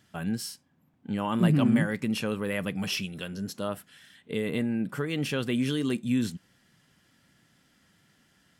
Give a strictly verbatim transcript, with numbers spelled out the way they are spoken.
guns. You know, unlike mm-hmm. American shows where they have like machine guns and stuff. In Korean shows, they usually like use